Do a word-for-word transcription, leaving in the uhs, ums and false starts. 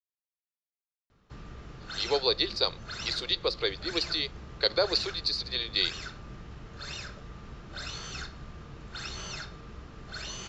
его владельцам и судить по справедливости, когда вы судите среди людей.